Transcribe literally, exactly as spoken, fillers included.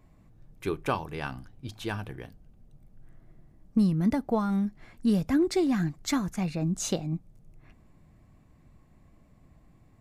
就照亮一家的人。你们的光也当这样照在人前，